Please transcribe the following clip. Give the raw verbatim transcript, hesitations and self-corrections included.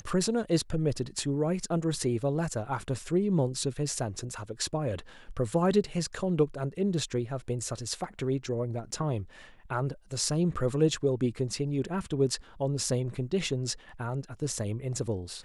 prisoner is permitted to write and receive a letter after three months of his sentence have expired, provided his conduct and industry have been satisfactory during that time, and the same privilege will be continued afterwards on the same conditions and at the same intervals.